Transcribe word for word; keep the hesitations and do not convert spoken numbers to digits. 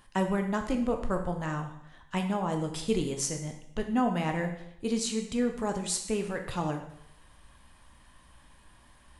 I wear nothing but purple now. I know I look hideous in it, but no matter. It is your dear brother's favorite color.